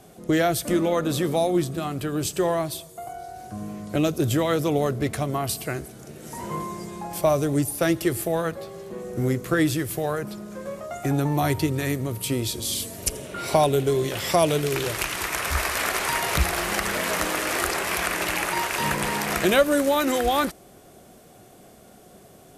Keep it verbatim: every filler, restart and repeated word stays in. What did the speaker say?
We ask you, Lord, as you've always done, to restore us and let the joy of the Lord become our strength. Father, we thank you for it and we praise you for it in the mighty name of Jesus. Hallelujah, hallelujah. And everyone who wants